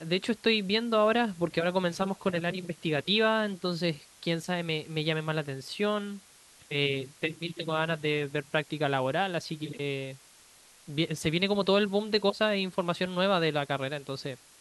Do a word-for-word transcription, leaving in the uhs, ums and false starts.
De hecho, estoy viendo ahora, porque ahora comenzamos con el área investigativa, entonces, quién sabe, me, me llame más la atención. Eh, te- tengo ganas de ver práctica laboral, así que eh, vi- se viene como todo el boom de cosas e información nueva de la carrera, entonces.